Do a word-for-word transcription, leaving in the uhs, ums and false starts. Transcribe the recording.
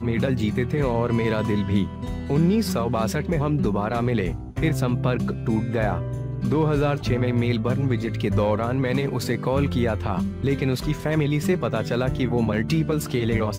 Medal जीते थे और मेरा दिल भी। उन्नीस सौ बासठ में हम दोबारा मिले, फिर संपर्क टूट गया। दो हज़ार छह में मेलबर्न विजिट के दौरान मैंने उसे कॉल किया था, लेकिन उसकी फैमिली से पता चला कि वो मल्टीपल स्क्लेरोसिस